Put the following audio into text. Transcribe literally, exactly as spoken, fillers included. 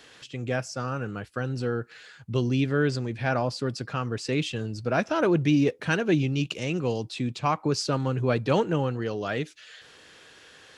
Christian guests on, and my friends are believers, and we've had all sorts of conversations, but I thought it would be kind of a unique angle to talk with someone who I don't know in real life,